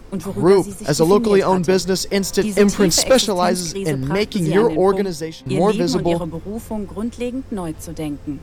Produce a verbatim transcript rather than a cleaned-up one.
Group, as a locally owned business, Instant Imprint specializes in making your organization more visible.